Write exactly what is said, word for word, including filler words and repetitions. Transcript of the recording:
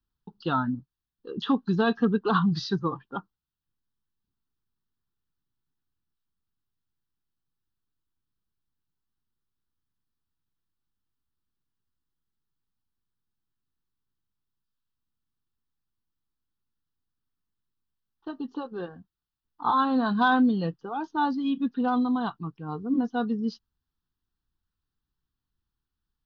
Çok yani. E, Çok güzel kazıklanmışız orada. Tabii tabii. Aynen, her millette var. Sadece iyi bir planlama yapmak lazım. Mesela biz